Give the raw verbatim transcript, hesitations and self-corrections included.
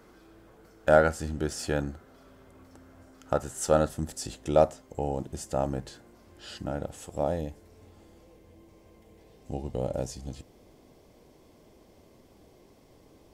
ärgert sich ein bisschen. Hat jetzt zweihundertfünfzig glatt und ist damit schneiderfrei. Worüber er sich natürlich